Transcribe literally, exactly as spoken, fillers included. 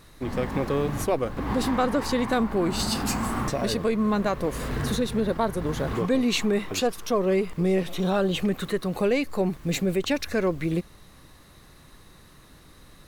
Tak, no to słabe. Byśmy bardzo chcieli tam pójść. My się boimy mandatów. Słyszeliśmy, że bardzo duże. Byliśmy przedwczoraj, my jechaliśmy tutaj tą kolejką, myśmy wycieczkę robili.